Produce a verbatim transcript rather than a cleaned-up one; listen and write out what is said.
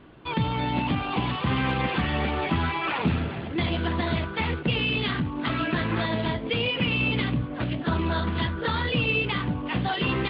Gasolina,